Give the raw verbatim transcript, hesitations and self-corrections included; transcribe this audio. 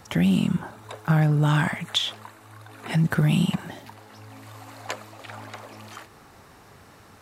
stream are large and green.